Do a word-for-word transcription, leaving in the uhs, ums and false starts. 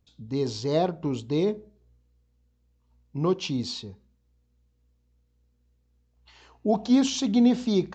desertos de notícia. O que isso significa?